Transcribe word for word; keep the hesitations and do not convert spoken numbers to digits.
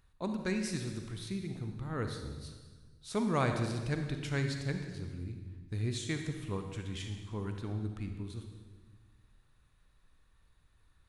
On the basis of the preceding comparisons, some writers attempt to trace tentatively the history of the flood tradition current among the peoples of